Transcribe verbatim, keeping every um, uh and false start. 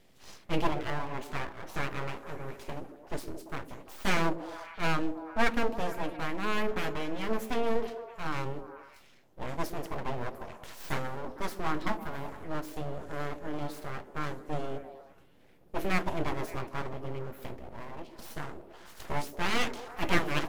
and getting hours that site I might go to Christmas projects. So, um, welcome, please leave by nine, by the Indiana stand. Um, yeah, this one's going to be real quick. So, this one, hopefully, we'll see uh, a new start by the, if not the end of this month, by the beginning of February. So, there's that. Again, I